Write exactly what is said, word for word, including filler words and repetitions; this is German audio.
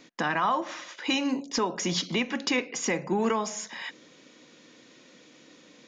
Daraufhin zog sich Liberty Seguros